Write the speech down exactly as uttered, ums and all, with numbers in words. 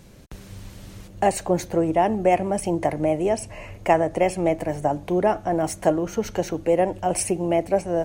Es construiran bermes intermèdies cada tres metres d'altura en els talussos que superen els cinc metres de